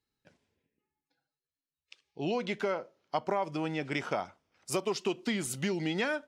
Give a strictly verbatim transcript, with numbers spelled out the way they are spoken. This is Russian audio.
Логика оправдывания греха. За то, что ты сбил меня,